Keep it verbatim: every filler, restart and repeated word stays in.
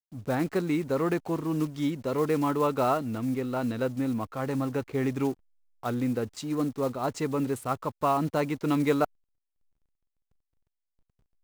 ಬ್ಯಾಂಕಲ್ಲಿ ದರೋಡೆಕೋರ್ರು ನುಗ್ಗಿ ದರೋಡೆ ಮಾಡ್ವಾಗ ನಮ್ಗೆಲ್ಲ ನೆಲದ್ಮೇಲ್ ಮಕಾಡೆ ಮಲ್ಗಕ್ ಹೇಳಿದ್ರು. ಅಲ್ಲಿಂದ ಜೀವಂತ್ವಾಗ್ ಆಚೆ ಬಂದ್ರೆ ಸಾಕಪ್ಪ ಅಂತಾಗಿತ್ತು ನಮ್ಗೆಲ್ಲ.